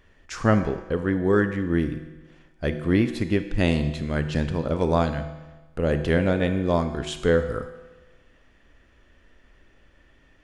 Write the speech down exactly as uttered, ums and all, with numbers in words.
Tremble every word you read. I grieve to give pain to my gentle Evelina, but I dare not any longer spare her.